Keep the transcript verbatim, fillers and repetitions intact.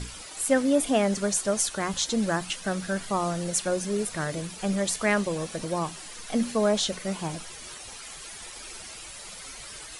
Sylvia's hands were still scratched and roughed from her fall in Miss Rosalie's garden and her scramble over the wall, and Flora shook her head.